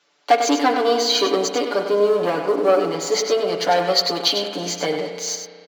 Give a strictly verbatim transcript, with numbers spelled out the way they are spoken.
Taxi companies should instead continue their good work in assisting their drivers to achieve these standards.